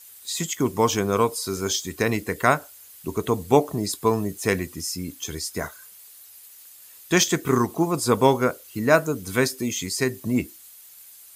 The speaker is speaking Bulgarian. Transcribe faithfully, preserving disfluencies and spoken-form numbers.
всички от Божия народ са защитени така, докато Бог не изпълни целите си чрез тях. Те ще пророкуват за Бога хиляда двеста и шейсет дни.